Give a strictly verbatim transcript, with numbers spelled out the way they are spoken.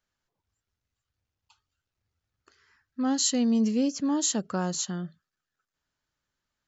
маша и медведь маша каша